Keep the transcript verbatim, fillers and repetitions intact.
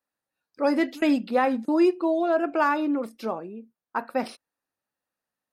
Roedd y dreigiau ddwy gôl ar y blaen wrth droi, ac felly